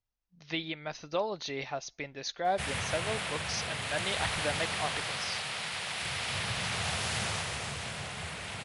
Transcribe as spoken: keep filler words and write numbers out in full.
The methodology has been described in several books and many academic articles.